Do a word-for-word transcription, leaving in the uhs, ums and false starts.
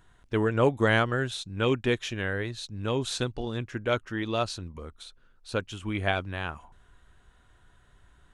There were no grammars, no dictionaries, no simple introductory lesson books, such as we have now.